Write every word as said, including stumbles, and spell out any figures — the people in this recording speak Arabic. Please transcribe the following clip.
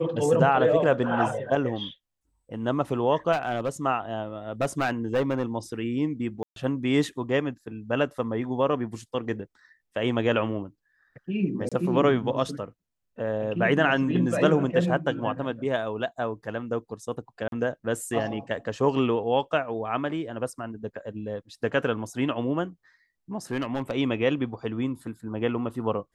بس ده على فكرة بالنسبة لهم، انما في الواقع انا بسمع يعني بسمع ان دايما المصريين بيبقوا عشان بيشقوا جامد في البلد، فما يجوا بره بيبقوا شطار جدا في اي مجال عموما، اكيد ما يسافروا بره اكيد بيبقوا المصري اشطر. آه، اكيد بعيدا عن المصريين في بالنسبه اي لهم انت شهادتك مكان. معتمد بيها او لا والكلام ده وكورساتك والكلام ده، بس يعني حصل. ك- كشغل واقع وعملي انا بسمع ان الدكا... ال- مش الدكاتره المصريين عموما، المصريين عموما في اي مجال بيبقوا حلوين في في المجال اللي هم فيه بره.